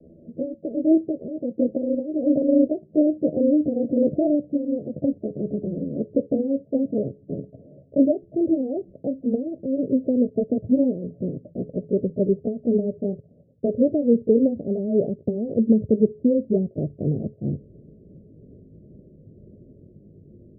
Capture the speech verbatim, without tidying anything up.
Und jetzt kommt heraus, es war ein islamistischer Terroranschlag, das bestätigte die Staatsanwaltschaft. Der Täter rief demnach Allahu Akbar und machte gezielt Jagd auf seine Opfer.